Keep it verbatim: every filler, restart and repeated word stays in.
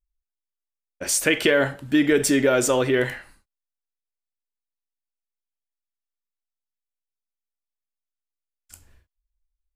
Yes, take care. Be good to you guys all here.